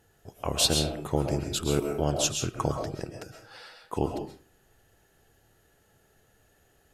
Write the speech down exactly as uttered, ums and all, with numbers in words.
our seven continents were one supercontinent called